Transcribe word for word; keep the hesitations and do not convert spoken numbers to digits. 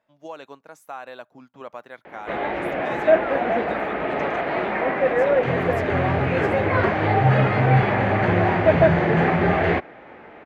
vuole contrastare la cultura patriarcale del